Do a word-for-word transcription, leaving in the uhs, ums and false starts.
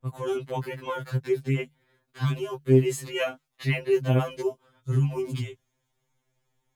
ᱠᱚᱨᱚᱞ pocket ᱢᱟᱨ ᱠᱷᱟᱹᱛᱤᱨ ᱛᱮ ᱛᱷᱟᱱᱤᱭᱚ Paris ᱨᱮᱭᱟᱜ ᱴᱨᱮᱱ ᱨᱮ ᱫᱟᱬᱟᱱ ᱫᱚ ᱨᱩᱢᱩᱧ ᱜᱮ।